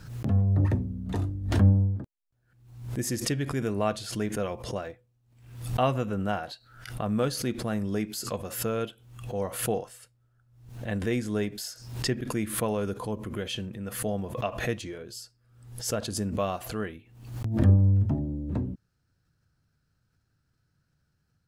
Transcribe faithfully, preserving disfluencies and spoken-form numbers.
This is typically the largest leap that I'll play. Other than that, I'm mostly playing leaps of a third or a fourth, and these leaps typically follow the chord progression in the form of arpeggios, such as in bar three.